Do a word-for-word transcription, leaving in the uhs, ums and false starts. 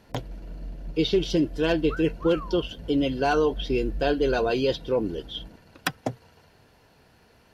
Es el central de tres puertos en el lado occidental de la bahía Stromness.